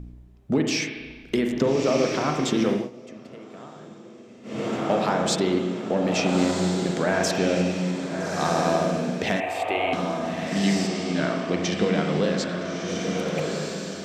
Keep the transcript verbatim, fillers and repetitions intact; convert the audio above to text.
Which, if those other conferences are willing to take on Ohio State or Michigan, Nebraska, uh, Penn State, you, you know, like just go down the list.